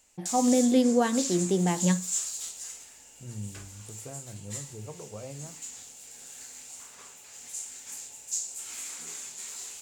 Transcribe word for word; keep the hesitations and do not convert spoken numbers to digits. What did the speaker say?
không nên liên quan đến chuyện tiền bạc nhỉ? Ừ, thực ra là nếu mà dưới góc độ của em á,